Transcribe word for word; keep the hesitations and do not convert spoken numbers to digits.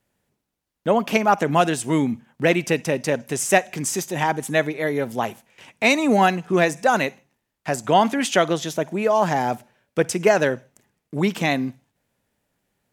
No one came out their mother's womb ready to, to, to, to set consistent habits in every area of life. Anyone who has done it has gone through struggles just like we all have, but together we can